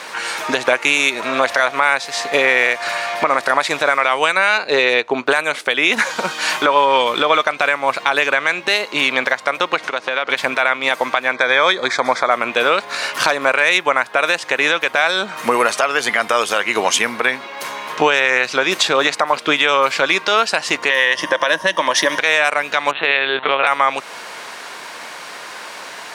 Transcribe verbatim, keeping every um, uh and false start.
Desde aquí nuestras más, eh, bueno, nuestra más sincera enhorabuena, eh, cumpleaños feliz. luego, luego lo cantaremos alegremente y mientras tanto pues procedo a presentar a mi acompañante de hoy. Hoy somos solamente dos. Jaime Rey, buenas tardes, querido, ¿qué tal? Muy buenas tardes, encantado de estar aquí como siempre. Pues lo dicho, hoy estamos tú y yo solitos, así que si te parece, como siempre arrancamos el programa